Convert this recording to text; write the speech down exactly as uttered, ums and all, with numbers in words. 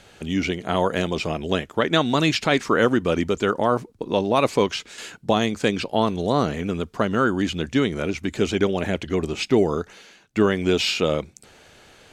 using our Amazon link. Right now, money's tight for everybody, but there are a lot of folks buying things online, and the primary reason they're doing that is because they don't want to have to go to the store during this uh,